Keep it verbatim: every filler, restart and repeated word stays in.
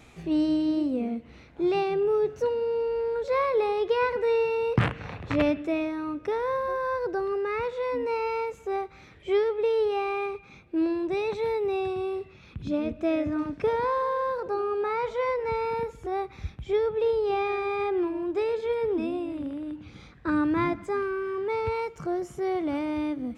Fille, les moutons, je les gardais. J'étais encore dans ma jeunesse, j'oubliais mon déjeuner. J'étais encore dans ma jeunesse, j'oubliais mon déjeuner. Un matin, maître se lève,